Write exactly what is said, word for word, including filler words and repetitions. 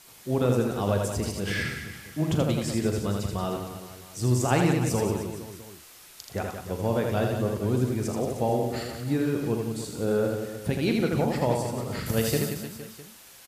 oder sind arbeitstechnisch unterwegs, wie das manchmal so sein soll. Ja, bevor wir gleich über größeres Aufbauspiel und äh, vergebene Torchancen sprechen,